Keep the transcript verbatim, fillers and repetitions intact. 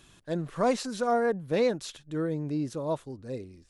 And prices are advanced during these awful days.